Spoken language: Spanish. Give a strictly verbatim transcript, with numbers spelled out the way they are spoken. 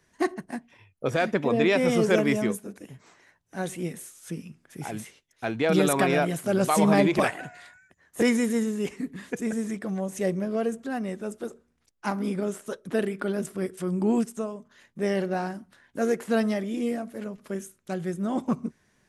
O sea, te pondrías a su servicio. Así es, sí, sí, al, sí, sí. Al diablo de la humanidad. Y hasta la Vamos cima del poder. Sí, sí, sí, sí, sí, sí, sí, sí, como si hay mejores planetas, pues amigos terrícolas, fue, fue un gusto, de verdad, las extrañaría, pero pues tal vez no.